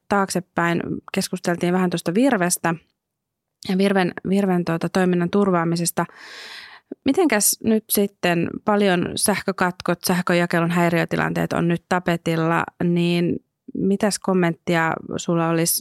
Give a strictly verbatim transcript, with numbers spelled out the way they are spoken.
taaksepäin. Keskusteltiin vähän tuosta Virvestä ja Virven, Virven tuota, toiminnan turvaamisesta. Mitenkäs nyt sitten paljon sähkökatkot, sähköjakelun häiriötilanteet on nyt tapetilla, niin mitäs kommenttia sulla olisi